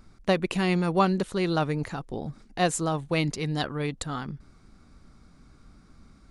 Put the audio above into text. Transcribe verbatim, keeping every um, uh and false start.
They became a wonderfully loving couple, as love went in that rude time.